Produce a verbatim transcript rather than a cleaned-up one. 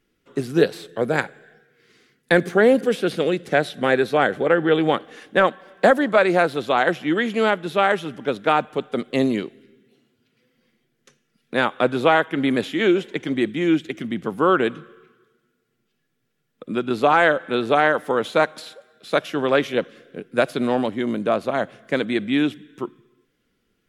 is this or that. And praying persistently tests my desires, what I really want. Now, everybody has desires. The reason you have desires is because God put them in you. Now, a desire can be misused, it can be abused, it can be perverted. The desire, the desire for a sex, sexual relationship, that's a normal human desire. Can it be abused, per,